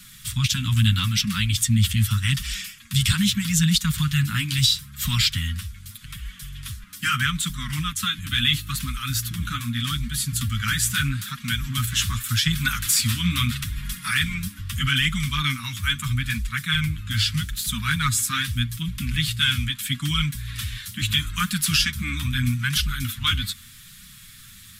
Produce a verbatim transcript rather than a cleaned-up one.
vorstellen, auch wenn der Name schon eigentlich ziemlich viel verrät. Wie kann ich mir diese Lichterfahrt denn eigentlich vorstellen? Ja, wir haben zur Corona-Zeit überlegt, was man alles tun kann, um die Leute ein bisschen zu begeistern. Hatten wir in Oberfischbach verschiedene Aktionen und eine Überlegung war dann auch einfach mit den Treckern geschmückt zur Weihnachtszeit mit bunten Lichtern, mit Figuren durch die Orte zu schicken, um den Menschen eine Freude zu